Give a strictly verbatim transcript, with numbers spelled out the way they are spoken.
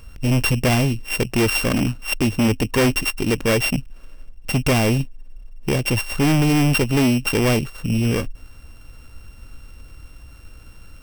"Then today," said the astronomer, speaking with the greatest deliberation, "today we are just three millions of leagues away from Europe."